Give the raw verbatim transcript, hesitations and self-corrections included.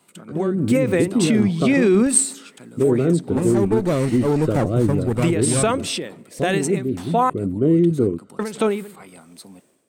were given to use for his glory. The assumption that is implied. Servants don't even